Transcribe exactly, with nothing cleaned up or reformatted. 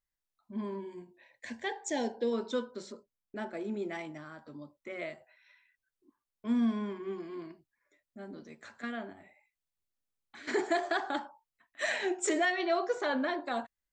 うーん、かかっちゃうと、ちょっと、そなんか意味ないなと思って。うんうんうんうん。なのでかからない。ちなみに奥さんなんか